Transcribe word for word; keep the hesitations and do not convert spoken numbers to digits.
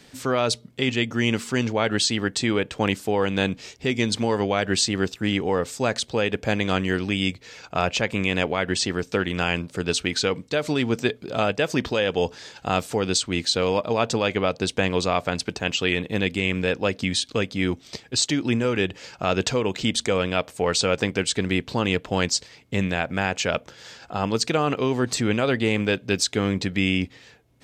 For us, A J Green, a fringe wide receiver two at twenty-four, and then Higgins, more of a wide receiver three or a flex play, depending on your league, uh, checking in at wide receiver thirty-nine for this week. So definitely with it, uh, definitely playable uh, for this week. So a lot to like about this Bengals offense potentially in, in a game that, like you like you astutely noted, uh, the total keeps going up for. So I think there's going to be plenty of points in that matchup. Um, let's get on over to another game that that's going to be